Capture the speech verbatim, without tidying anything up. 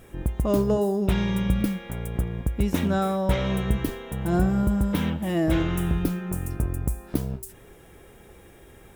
alone is now an end.